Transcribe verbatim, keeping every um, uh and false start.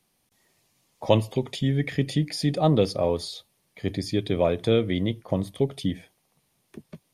Konstruktive Kritik sieht anders aus, kritisierte Walter wenig konstruktiv.